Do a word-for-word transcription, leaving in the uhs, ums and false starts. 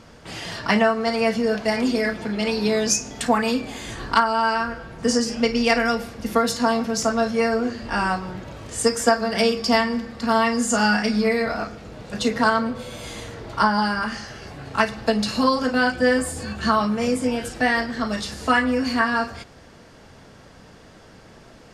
I know many of you have been here for many years, twenty. Uh, this is maybe, I don't know, the first time for some of you. Um, six, seven, eight, ten times uh, a year uh, that you come. Uh, I've been told about this, how amazing it's been, how much fun you have.